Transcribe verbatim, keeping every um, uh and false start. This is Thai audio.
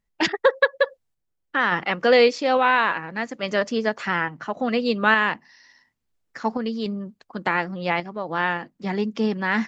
ค่ะแอมก็เลยเชื่อว่าอ่าน่าจะเป็นเจ้าที่เจ้าทางเขาคงได้ยินว่าเขาคงได้ยินคุณตาคุณยายเขาบอกว่าอย่าเล่นเกมนะ